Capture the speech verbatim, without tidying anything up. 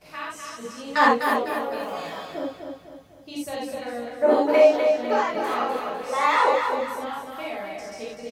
cast the demon out of her. He said to her, "No, it's not fair to take the